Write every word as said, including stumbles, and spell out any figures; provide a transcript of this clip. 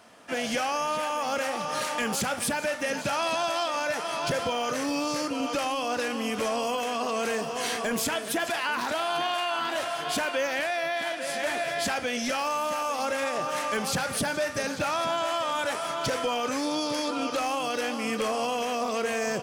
یاره امشب شب دلداره که بارون داره میباره، امشب شب احرار شب عشق شب یاره، امشب شب دلداره که بارون داره میباره.